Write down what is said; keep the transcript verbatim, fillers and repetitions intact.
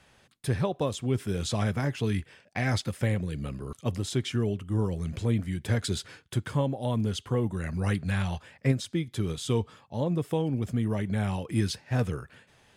To help us with this, I have actually asked a family member of the six-year-old girl in Plainview, Texas, to come on this program right now and speak to us. So on the phone with me right now is Heather.